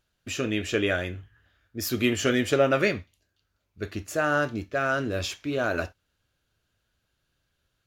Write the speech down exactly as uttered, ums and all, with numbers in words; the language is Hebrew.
שונים של יין, מסוגים שונים של ענבים, וכיצד ניתן להשפיע על